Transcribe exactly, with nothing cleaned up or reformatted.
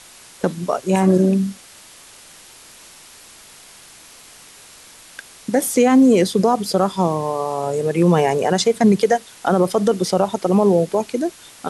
طب يعني بس يعني صداع بصراحة يا مريومة، يعني أنا شايفة إن كده أنا بفضل بصراحة طالما الموضوع كده